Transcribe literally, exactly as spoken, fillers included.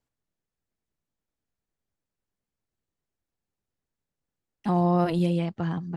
Oh iya iya paham.